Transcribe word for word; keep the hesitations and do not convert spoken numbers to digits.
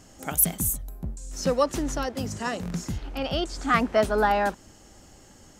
process. So what's inside these tanks? In each tank there's a layer of